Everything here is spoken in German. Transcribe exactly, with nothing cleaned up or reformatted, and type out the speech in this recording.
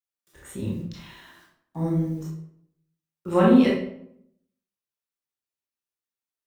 gsi. Und wo ich